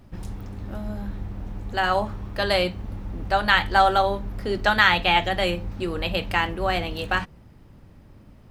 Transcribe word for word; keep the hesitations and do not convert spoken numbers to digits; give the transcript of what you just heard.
แล้วก็เลยเจ้านายเราเราคือเจ้านายแกก็เลยอยู่ในเหตุการณ์ด้วยอะไรอย่างงี้ป่ะ